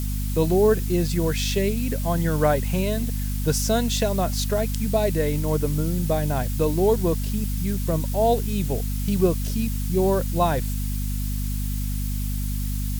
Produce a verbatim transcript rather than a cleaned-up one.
The Lord is your shade on your right hand. The sun shall not strike you by day, nor the moon by night. The Lord will keep you from all evil. He will keep your life.